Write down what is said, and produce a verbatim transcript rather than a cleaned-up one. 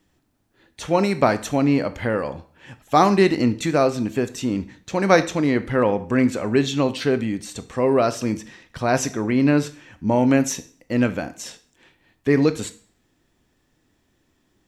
twenty by twenty Apparel. Founded in two thousand fifteen, twenty by twenty Apparel brings original tributes to pro wrestling's classic arenas, moments, and events. They look to